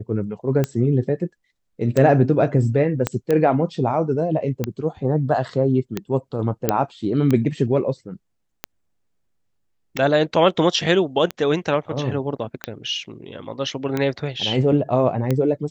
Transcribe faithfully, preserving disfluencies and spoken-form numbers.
كنا بنخرجها السنين اللي فاتت. انت لا بتبقى كسبان، بس بترجع ماتش العودة ده لا انت بتروح هناك بقى خايف متوتر، ما بتلعبش يا اما ما بتجيبش جوال اصلا. لا لا، انتوا عملتوا ماتش حلو، وانت وانت عملت ماتش اه حلو برضه على فكره، مش يعني ما اقدرش اقول برضه ان هي بقت انا وحش. عايز اقول اه انا عايز اقول لك